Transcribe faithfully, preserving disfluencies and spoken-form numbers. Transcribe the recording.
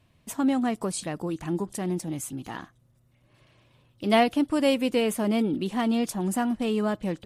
서명할 것이라고 이 당국자는 전했습니다. 이날 캠프 데이비드에서는 미한일 정상회의와 별도